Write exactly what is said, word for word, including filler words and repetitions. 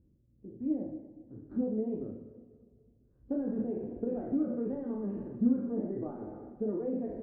Just be a, a good neighbor. Sometimes we think, but if I do it for them, I'm going to have to do it for everybody. It's going to raise expectations.